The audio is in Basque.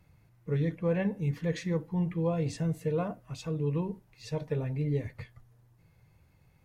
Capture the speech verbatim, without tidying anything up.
Proiektuaren inflexio puntua izan zela azaldu du gizarte langileak.